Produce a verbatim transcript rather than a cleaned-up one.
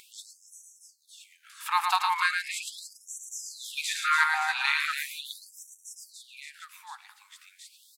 Vanaf dat moment is iets naar haar leven. Voorlichtingsdienst.